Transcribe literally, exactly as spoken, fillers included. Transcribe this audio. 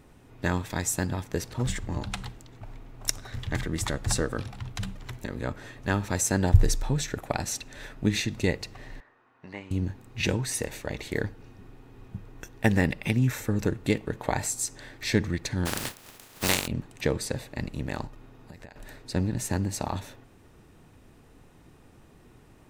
Now if I send off this post, well, I have to restart the server. There we go. Now if I send off this post request, we should get name Joseph right here. And then any further GET requests should return name Joseph and email like that. So I'm going to send this off.